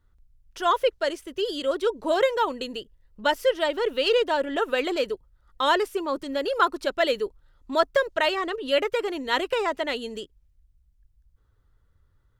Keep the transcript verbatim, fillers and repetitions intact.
Traffic పరిస్థితి ఈ రోజు ఘోరంగా ఉండింది. బస్సు డ్రైవర్ వేరే దారుల్లో వెళ్ళలేదు, ఆలస్యం అవుతుందని మాకు చెప్పలేదు, మొత్తం ప్రయాణం ఎడతెగని నరకయాతన అయింది.